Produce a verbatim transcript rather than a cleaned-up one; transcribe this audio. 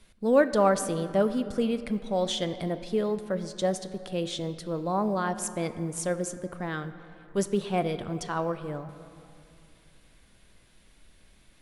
Lord Darcy, though he pleaded compulsion and appealed for his justification to a long life spent in the service of the crown, was beheaded on Tower Hill.